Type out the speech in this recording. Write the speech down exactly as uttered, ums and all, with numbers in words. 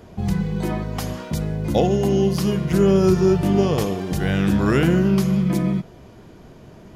All's the joy that love can bring.